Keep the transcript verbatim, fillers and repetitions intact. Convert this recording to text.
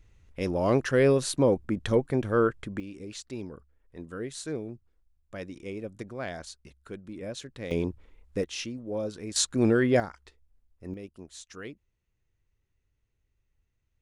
A long trail of smoke betokened her to be a steamer, and very soon, by the aid of the glass, it could be ascertained that she was a schooner yacht, and making straight